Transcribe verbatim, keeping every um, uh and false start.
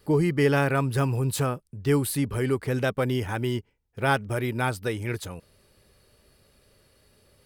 कोही बेला रमझम हुन्छ, देउसी भैलो खेल्दा पनि हामी रातभरि नाँच्दै हिँड्छौँ।